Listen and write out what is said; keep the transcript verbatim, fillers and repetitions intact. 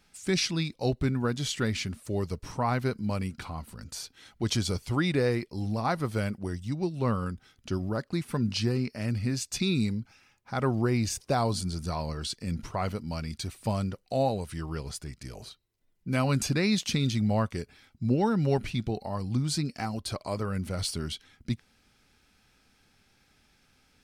officially open registration for the Private Money Conference, which is a three-day live event where you will learn directly from Jay and his team how to raise thousands of dollars in private money to fund all of your real estate deals. Now, in today's changing market, more and more people are losing out to other investors because